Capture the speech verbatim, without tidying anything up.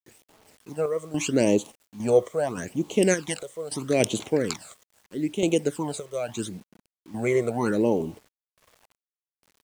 It's going to revolutionize your prayer life. You cannot get the fullness of God just praying. And you can't get the fullness of God just reading the Word alone.